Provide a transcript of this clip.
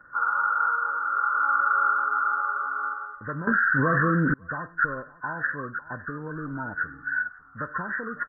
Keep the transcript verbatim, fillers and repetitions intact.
The Most Reverend Doctor Alfred Adewale Martin, the Catholic